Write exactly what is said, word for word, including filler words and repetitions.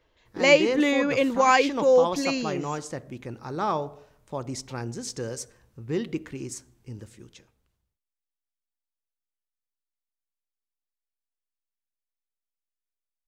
Lay blue in Y four, please. The supply noise that we can allow for these transistors will decrease in the future.